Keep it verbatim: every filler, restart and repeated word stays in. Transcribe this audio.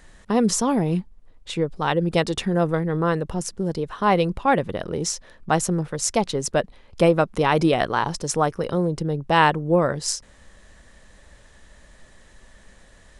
"I am sorry," she replied, and began to turn over in her mind the possibility of hiding, part of it at least, by some of her sketches, but gave up the idea at last as likely only to make bad worse.